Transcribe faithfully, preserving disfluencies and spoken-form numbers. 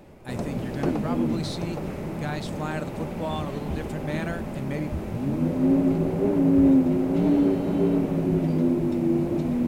I think you're going to probably see guys fly out of the football in a little different manner, and maybe